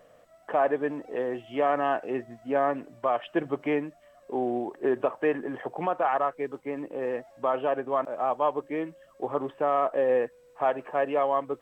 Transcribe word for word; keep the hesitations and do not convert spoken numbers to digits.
كاربن جيانا زيان باشتر بكن وضغط الحكومة العراقية بكن باجار دوان آبا بكن وهروسا هاري كاريا وان بكن